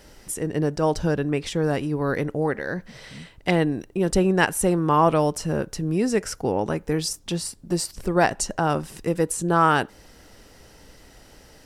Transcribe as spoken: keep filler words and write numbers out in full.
in, in adulthood and make sure that you were in order. Mm-hmm. And, you know, taking that same model to, to music school, like there's just this threat of if it's not